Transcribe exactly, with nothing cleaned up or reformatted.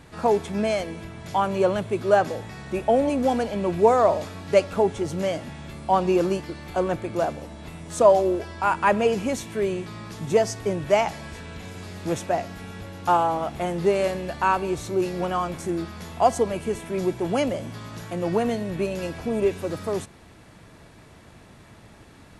coach men on the Olympic level. The only woman in the world that coaches men on the elite Olympic level. So I, I made history just in that respect. Uh, and then obviously went on to also make history with the women, and the women being included for the first